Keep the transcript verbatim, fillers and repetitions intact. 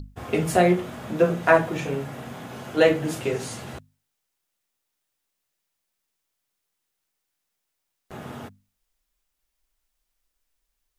inside the air cushion, like this case.